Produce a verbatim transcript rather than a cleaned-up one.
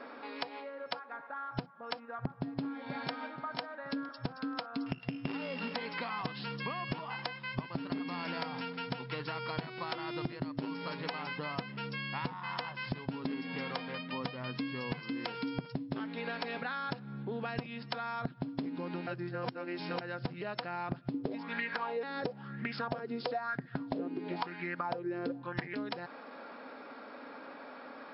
Dinheiro pra gastar, bandido pra pegar, e pra treinar. Aí, D J Caos, vambora, vamos trabalhar. Porque jacaré parado vira bolsa de madame. Ah, se o mundo inteiro me pudesse ouvir. Aqui na quebrada, o baile estrala. E quando nós deixamos a missão, já se acaba. Diz que me conhece, me chama de chato. Só porque cheguei barulhando com minha olhada.